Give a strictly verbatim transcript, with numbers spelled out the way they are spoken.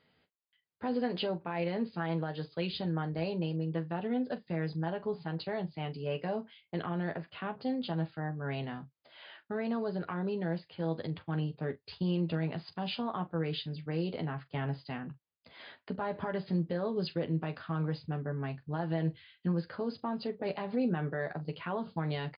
President Joe Biden signed legislation Monday naming the Veterans Affairs Medical Center in San Diego in honor of Captain Jennifer Moreno. Moreno was an Army nurse killed in twenty thirteen during a special operations raid in Afghanistan. The bipartisan bill was written by Congressmember Mike Levin and was co-sponsored by every member of the California